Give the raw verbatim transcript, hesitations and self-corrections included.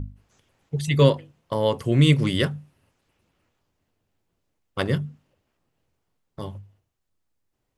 혹시 이거 어 도미구이야? 아니야? 어.